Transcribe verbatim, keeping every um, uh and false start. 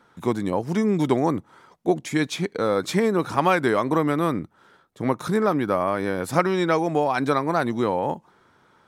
있거든요. 후륜구동은 꼭 뒤에 체, 어, 체인을 감아야 돼요. 안 그러면은 정말 큰일 납니다. 예, 사륜이라고 뭐 안전한 건 아니고요.